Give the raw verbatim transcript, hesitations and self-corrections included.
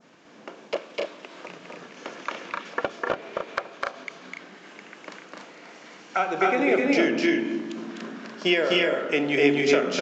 At the beginning, At the beginning of June, June here, here in New Haven,